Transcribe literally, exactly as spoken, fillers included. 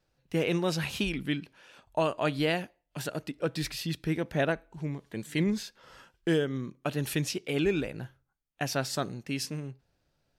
Det har ændret sig helt vildt. Og, og ja, og, så, og, det, og det skal siges, pick og patter humor, den findes. Øhm, og den findes i alle lande. Altså sådan, det er sådan,